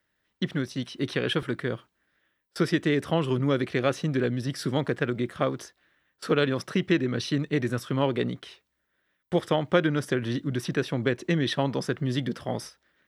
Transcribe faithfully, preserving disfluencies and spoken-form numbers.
hypnotique et qui réchauffe le cœur. Société étrange renoue avec les racines de la musique souvent cataloguée Kraut, soit l'alliance tripée des machines et des instruments organiques. Pourtant, pas de nostalgie ou de citations bêtes et méchantes dans cette musique de trance.